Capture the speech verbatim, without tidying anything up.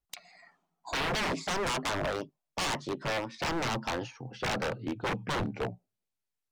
红背山毛杆为大戟科山毛杆属下的一个变种。